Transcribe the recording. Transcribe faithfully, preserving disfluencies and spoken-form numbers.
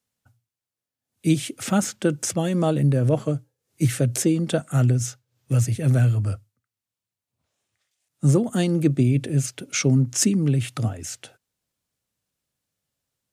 Ich faste zweimal in der Woche, ich verzehnte alles, was ich erwerbe. So ein Gebet ist schon ziemlich dreist.